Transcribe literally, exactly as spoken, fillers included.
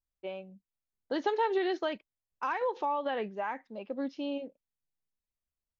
thing. But sometimes you're just like, I will follow that exact makeup routine